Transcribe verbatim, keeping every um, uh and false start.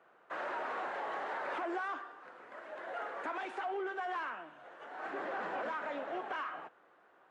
Hala! Kamay sa ulo na lang! Wala kayong utang!